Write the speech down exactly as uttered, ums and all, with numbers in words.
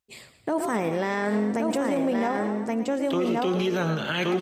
đâu phải là dành cho riêng mình đâu, dành cho riêng tôi, mình đâu. Tôi nghĩ rằng ai cũng